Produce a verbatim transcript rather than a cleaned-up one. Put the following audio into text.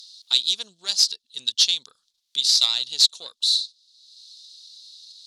I even rested in the chamber beside his corpse.